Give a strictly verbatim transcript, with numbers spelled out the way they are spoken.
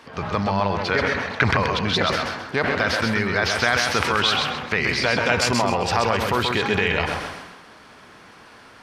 The, the model to yep. compose new stuff. Yep. That's the new, that's that's the first phase. That, that's the model, is how do I first get the data?